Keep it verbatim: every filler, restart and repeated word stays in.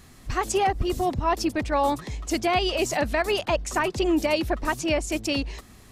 Pattaya People Party Patrol. Today is a very exciting day for Pattaya City.